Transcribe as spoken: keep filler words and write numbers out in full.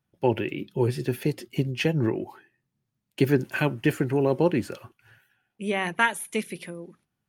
body, or is it a fit in general, given how different all our bodies are? Yeah, that's difficult.